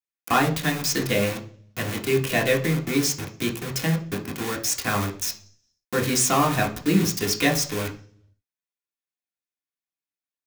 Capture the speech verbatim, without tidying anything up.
five times a day, and the Duke had every reason to be content with the dwarf's talents, for he saw how pleased his guest looked.